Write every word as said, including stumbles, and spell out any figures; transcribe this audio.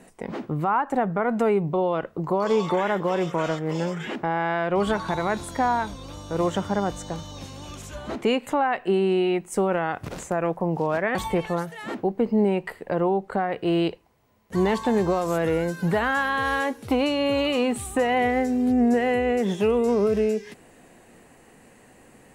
Vatra, brdo i bor. Gori, gora, gori, borovina. E, ruža Hrvatska. Ruža Hrvatska. Tikla i cura sa rukom gore. Štikla. Upitnik, ruka i nešto mi govori. Da ti se ne žuri.